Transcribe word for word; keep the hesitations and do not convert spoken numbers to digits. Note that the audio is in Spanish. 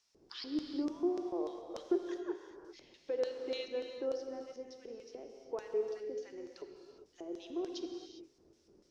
¡Ay, no! Pero de esas dos grandes experiencias, ¿cuál es la que está en el top? ¿La de Limoche?